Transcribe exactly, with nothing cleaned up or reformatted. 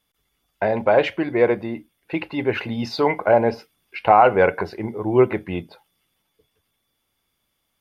Ein Beispiel wäre die fiktive Schließung eines Stahlwerkes im Ruhrgebiet.